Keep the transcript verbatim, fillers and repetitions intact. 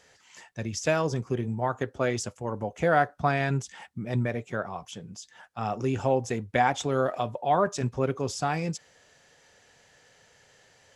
that he sells, including Marketplace, Affordable Care Act plans, and Medicare options. Uh, Lee holds a Bachelor of Arts in Political Science